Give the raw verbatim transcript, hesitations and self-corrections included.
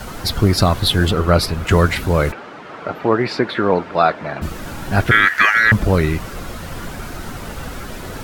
As police officers arrested George Floyd, a forty-six-year-old black man, after an employee